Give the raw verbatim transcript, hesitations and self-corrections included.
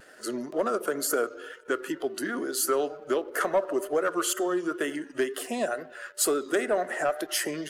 And one of the things that, that people do is they'll they'll come up with whatever story that they they can so that they don't have to change